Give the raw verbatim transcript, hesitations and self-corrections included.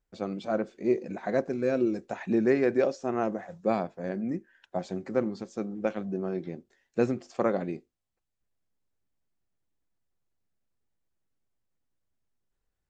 عشان مش عارف ايه الحاجات اللي هي التحليلية دي اصلا انا بحبها، فاهمني؟ فعشان كده المسلسل ده دخل دماغي جامد، لازم تتفرج عليه.